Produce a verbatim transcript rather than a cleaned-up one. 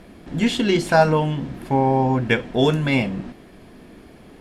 Usually salong for the old men.